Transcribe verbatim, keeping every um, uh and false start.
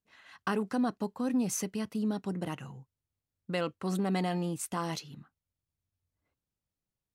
a rukama pokorně sepjatýma pod bradou. Byl poznamenaný stářím.